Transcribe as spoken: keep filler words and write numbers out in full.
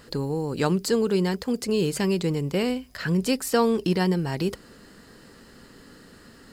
또 염증으로 인한 통증이 예상이 되는데 강직성이라는 말이